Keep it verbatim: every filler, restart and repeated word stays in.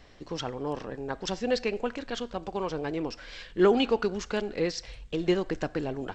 al honor, en acusaciones que en cualquier caso tampoco nos engañemos, lo único que buscan es el dedo que tape la luna.